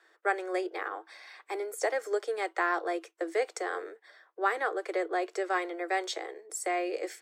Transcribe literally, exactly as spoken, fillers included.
running late now. And instead of looking at that like the victim, why not look at it like divine intervention? Say, if